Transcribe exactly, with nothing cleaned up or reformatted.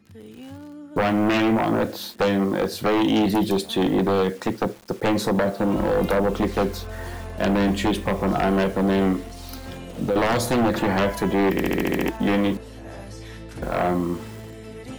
one name on it, then it's very easy just to either click the, the pencil button or double click it and then choose pop on I map. And then the last thing that you have to do, you need um,